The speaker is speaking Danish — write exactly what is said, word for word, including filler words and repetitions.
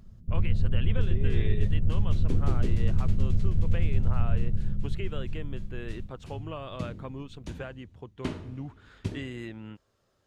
Okay, så det er alligevel et, øh, et, et nummer, som har øh, haft noget tid på bagen, har øh, måske været igennem et, øh, et par tromler og er kommet ud som det færdige produkt nu. Øh,